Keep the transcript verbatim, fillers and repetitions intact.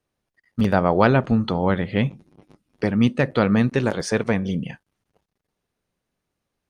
Mi Dabbawala punto org permite actualmente la reserva en línea.